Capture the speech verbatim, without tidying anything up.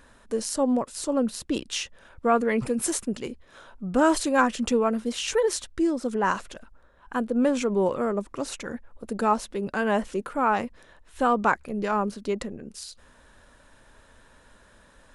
this somewhat solemn speech, rather inconsistently, bursting out into one of his shrillest peals of laughter, and the miserable Earl of Gloucester, with a gasping, unearthly cry, fell back in the arms of the attendants.